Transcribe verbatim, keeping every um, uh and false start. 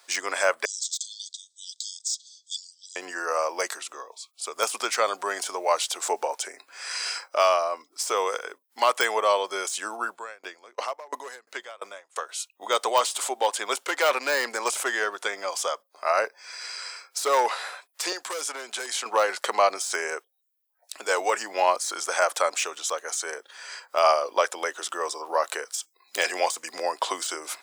you're going to have and your uh, Lakers girls. So that's what they're trying to bring to the Washington football team. Um, so uh, my thing with all of this, you're rebranding. How about we go ahead and pick out a name first? We got the Washington football team. Let's pick out a name, then let's figure everything else out. All right. So team president Jason Wright has come out and said that what he wants is the halftime show, just like I said, uh, like the Lakers girls or the Rockettes. And he wants to be more inclusive